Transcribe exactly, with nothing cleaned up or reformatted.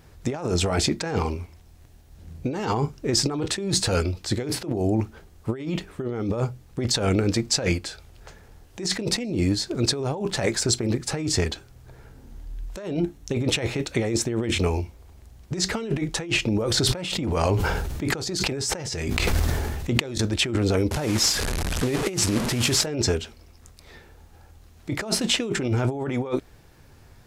The others write it down. Now it's number two's turn to go to the wall, read, remember, return and dictate. This continues until the whole text has been dictated. Then they can check it against the original. This kind of dictation works especially well because it's kinesthetic. It goes at the children's own pace and it isn't teacher-centered. Because the children have already worked